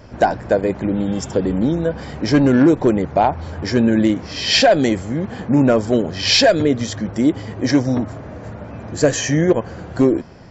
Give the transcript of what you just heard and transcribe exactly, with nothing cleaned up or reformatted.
contact avec le ministre des Mines, je ne le connais pas, je ne l'ai jamais vu, nous n'avons jamais discuté, je vous assure que